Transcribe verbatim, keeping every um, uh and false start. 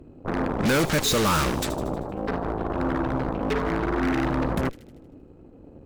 No pets allowed.